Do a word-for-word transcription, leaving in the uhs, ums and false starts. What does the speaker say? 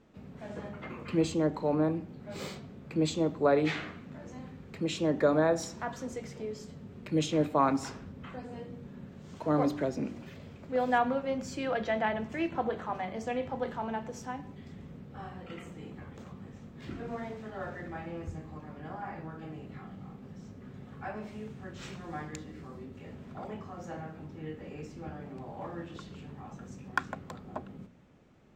Present. Commissioner Coleman. Present. Commissioner Paletti. Present. Commissioner Gomez. Absence excused. Commissioner Fons. Present. Quorum is present. We will now move into agenda item three, public comment. Is there any public comment at this time? Uh, it's the accounting office. Good morning. For the record, my name is Nicole Ramanilla. I work in the accounting office. I have a few purchasing reminders before we begin. Only clubs that have completed the A S U N renewal or registration process can receive